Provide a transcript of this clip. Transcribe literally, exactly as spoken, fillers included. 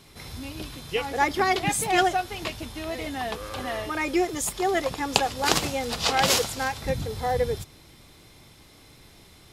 Yep. But I tried it in the skillet. Something that could do it in a, in a. When I do it in the skillet, it comes up lumpy, and part of it's not cooked, and part of it's.